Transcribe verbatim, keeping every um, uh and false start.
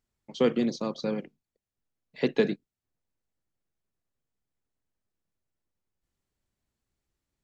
موسوعة جينيس اه بسبب الحتة دي.